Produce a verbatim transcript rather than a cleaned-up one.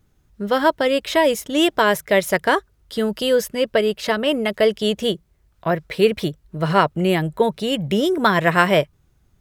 वह परीक्षा इसलिए पास कर सका क्योंकि उसने परीक्षा में नकल की थी और फिर भी वह अपने अंकों की डींग मार रहा है।